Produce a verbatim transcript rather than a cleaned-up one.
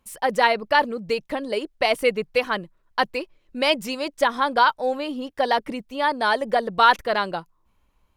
ਇਸ ਅਜਾਇਬ ਘਰ ਨੂੰ ਦੇਖਣ ਲਈ ਪੈਸੇ ਦਿੱਤੇ ਹਨ, ਅਤੇ ਮੈਂ ਜਿਵੇਂ ਚਾਹਾਂਗਾ ਉਵੇਂ ਹੀ ਕਲਾਕ੍ਰਿਤੀਆਂ ਨਾਲ ਗੱਲਬਾਤ ਕਰਾਂਗਾ!